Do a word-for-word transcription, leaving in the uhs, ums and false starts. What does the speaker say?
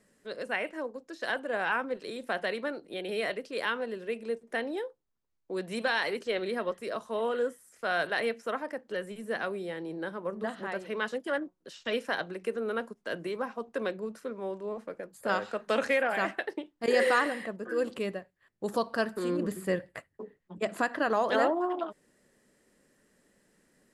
ساعتها ما كنتش قادرة اعمل ايه، فتقريبا يعني هي قالت لي اعمل الرجل التانية، ودي بقى قالت لي اعمليها بطيئة خالص. فلا هي بصراحة كانت لذيذة قوي، يعني انها برضو ده في منتهى الحقيقي. الحماية، عشان كمان شايفة قبل كده ان انا كنت قد ايه بحط مجهود في الموضوع، فكانت صح كتر خيرها صح، يعني. هي فعلا كانت بتقول كده. وفكرتيني أمم. بالسيرك، يا- فاكرة العقلة؟ اه